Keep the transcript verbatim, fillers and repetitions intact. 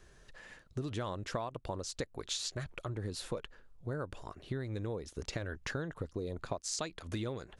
Little John trod upon a stick which snapped under his foot, whereupon, hearing the noise, the tanner turned quickly and caught sight of the yeoman.